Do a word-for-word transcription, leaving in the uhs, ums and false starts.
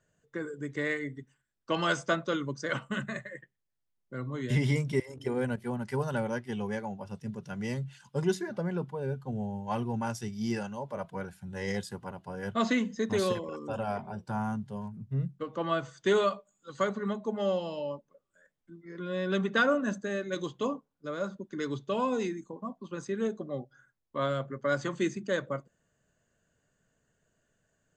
de qué, cómo es tanto el boxeo. Pero muy Qué bien. bien, qué bien, qué bueno, qué bueno, qué bueno, la verdad que lo vea como pasatiempo también, o inclusive también lo puede ver como algo más seguido, ¿no? Para poder defenderse, o para poder, No, sí, sí, te no sé, para digo, estar a- al tanto. Ujú. como te digo, fue primero como le, le invitaron, este, le gustó, la verdad es porque le gustó y dijo, no, pues me sirve como para preparación física y aparte